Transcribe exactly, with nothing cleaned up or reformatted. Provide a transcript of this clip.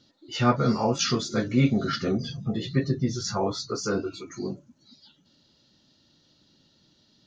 Ich habe im Ausschuss dagegen gestimmt, und ich bitte dieses Haus, dasselbe zu tun.